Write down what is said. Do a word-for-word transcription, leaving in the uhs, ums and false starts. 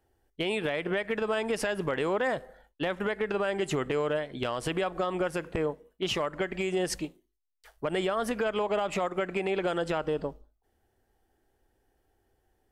यानी right bracket दबाएंगे size बड़े हो रहे हैं, लेफ्ट ब्रैकेट दबाएंगे छोटे हो रहे हैं। यहाँ से भी आप काम कर सकते हो, ये शॉर्टकट कीजिए इसकी, वरना यहाँ से कर लो अगर आप शॉर्टकट की नहीं लगाना चाहते तो।